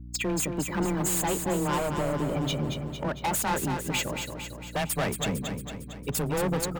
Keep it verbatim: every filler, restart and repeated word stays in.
Streams are becoming a site reliability engine, or S R E for short. That's right, Jane. It's a role that's